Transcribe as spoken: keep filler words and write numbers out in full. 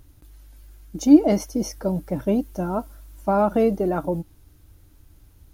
Ĝi estis konkerita fare de la romianoj.